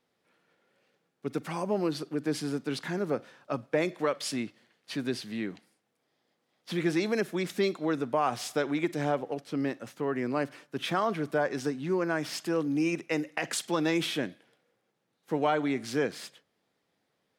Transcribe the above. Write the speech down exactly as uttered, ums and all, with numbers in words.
But the problem was, with this is that there's kind of a, a bankruptcy to this view. So because even if we think we're the boss, that we get to have ultimate authority in life, the challenge with that is that you and I still need an explanation for why we exist.